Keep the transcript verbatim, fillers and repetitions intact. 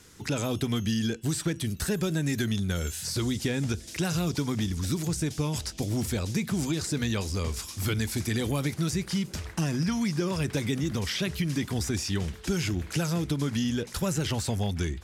Clara Automobile vous souhaite une très bonne année deux mille neuf. Ce week-end, Clara Automobile vous ouvre ses portes pour vous faire découvrir ses meilleures offres. Venez fêter les rois avec nos équipes. Un louis d'or est à gagner dans chacune des concessions. Peugeot, Clara Automobile, trois agences en Vendée.